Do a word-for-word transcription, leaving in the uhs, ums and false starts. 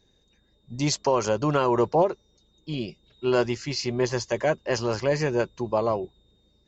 Disposa d'un aeroport i l'edifici més destacat és l'església de Tuvalu.